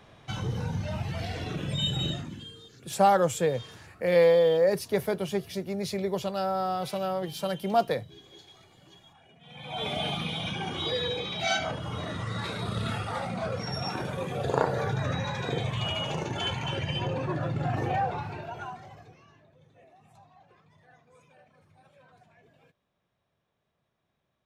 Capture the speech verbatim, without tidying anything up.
Σάρωσε. Ε, έτσι και φέτος έχει ξεκινήσει λίγο σαν να, σαν να, σαν να κοιμάται.